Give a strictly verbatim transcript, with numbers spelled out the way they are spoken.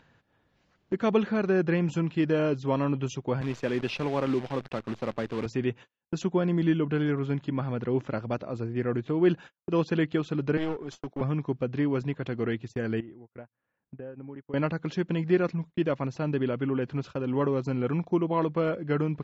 د کابل ښار د دریم زون کې د ځوانانو د سوکوهنې سیالۍ د شل غوره لوبغاړو په ټاکلو سره پای ته ورسېدې. د سوکوهنې ملي لوبډلې روزونکي محمد رؤف رغبت ازادي راډیو ته وویل په دغه سیالۍ کې یو سل درېیو سوکوهونکو په درې وزني کټګوریو کې سیالۍ وکړه. د نوموړي په وینا ټاکل شوی په نږدې راتلونکي کې د افغانستان د بېلابېلو ولایتونو څخه د لوړ وزن لرونکو لوبغاړو په ګډون